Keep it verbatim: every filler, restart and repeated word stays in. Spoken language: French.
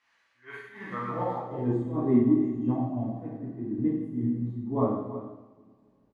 Le film montre et le soirée d'étudiants en faculté de médecine qui boivent.